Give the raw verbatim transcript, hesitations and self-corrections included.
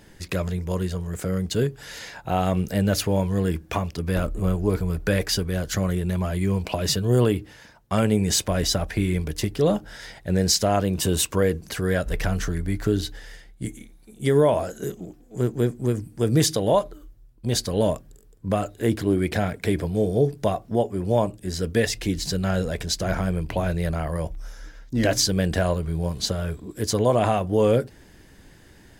governing bodies I'm referring to, um, and that's why I'm really pumped about uh, working with Bex about trying to get an M O U in place and really owning this space up here in particular, and then starting to spread throughout the country, because you, you're right, we've, we've, we've missed a lot, missed a lot, but equally we can't keep them all. But what we want is the best kids to know that they can stay home and play in the N R L. Yeah. That's the mentality we want. So it's a lot of hard work.